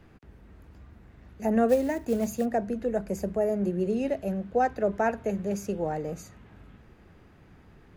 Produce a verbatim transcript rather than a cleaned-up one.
La novela tiene cien capítulos que se pueden dividir en cuatro partes desiguales.